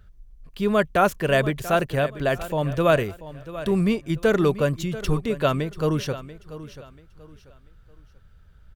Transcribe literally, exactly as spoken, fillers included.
किंवा टास्करॅबिट सारख्या प्लॅटफॉर्मद्वारे तुम्ही इतर लोकांची छोटी कामे करू शकता.